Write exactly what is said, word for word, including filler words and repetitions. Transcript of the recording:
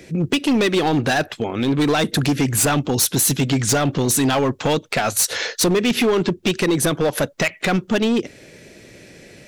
picking maybe on that one, and we like to give examples, specific examples in our podcasts. So maybe if you want to pick an example of a tech company